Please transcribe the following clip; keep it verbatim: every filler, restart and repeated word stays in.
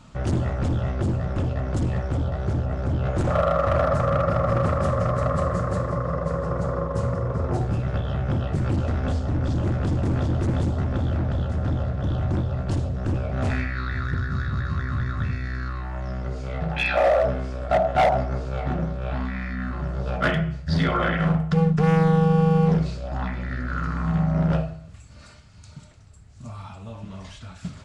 See you later. Oh, I love low stuff.